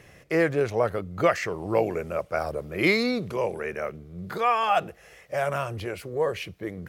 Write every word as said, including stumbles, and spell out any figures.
It was just like a gusher rolling up out of me. Glory to God. And I'm just worshiping